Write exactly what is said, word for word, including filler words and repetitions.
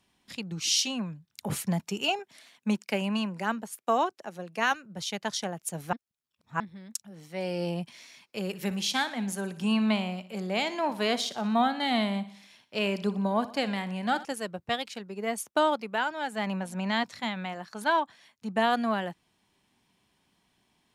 חידושים אופנתיים מתקיימים גם בספורט, אבל גם בשטח של הצבא. ו, ומשם הם זולגים אלינו, ויש המון דוגמאות מעניינות לזה. בפרק של בגדי ספורט דיברנו על זה, אני מזמינה אתכם לחזור, דיברנו על